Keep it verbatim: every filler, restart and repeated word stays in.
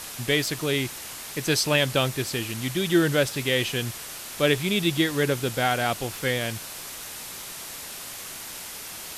Basically, it's a slam dunk decision. You do your investigation, but if you need to get rid of the bad Apple fan,